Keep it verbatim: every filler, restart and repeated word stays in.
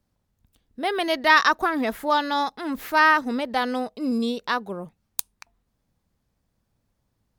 Memeneda akwanhwɛfoɔ no mfa homeda no nni agorɔ.